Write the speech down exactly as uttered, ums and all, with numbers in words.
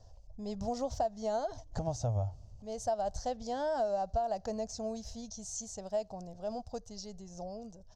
Mais bonjour Fabien. Comment ça va ? Mais ça va très bien, euh, à part la connexion Wi-Fi, qu'ici c'est vrai qu'on est vraiment protégé des ondes.